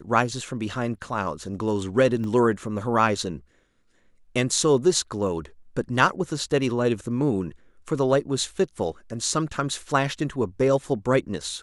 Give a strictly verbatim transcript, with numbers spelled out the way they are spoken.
rises from behind clouds and glows red and lurid from the horizon. And so this glowed, but not with the steady light of the moon, for the light was fitful and sometimes flashed into a baleful brightness,